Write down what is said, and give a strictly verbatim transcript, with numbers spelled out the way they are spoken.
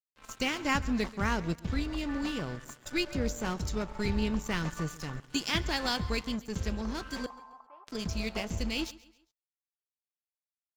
Stand out from the crowd with premium wheels. Treat yourself to a premium sound system. The anti-lock braking system will help deliver safely to your destination.